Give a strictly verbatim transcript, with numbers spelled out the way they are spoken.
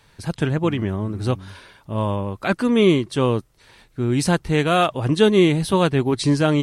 사퇴를 해버리면. 그래서 어 깔끔히 저 그 이 사태가 완전히 해소가 되고 진상이